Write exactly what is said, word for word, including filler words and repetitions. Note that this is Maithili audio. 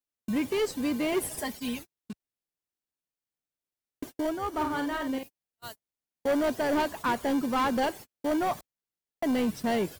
ब्रिटिश विदेश सचिव कोनो बहाना नहीं, कोनो तरहक आतंकवादक कोनो नहीं छै।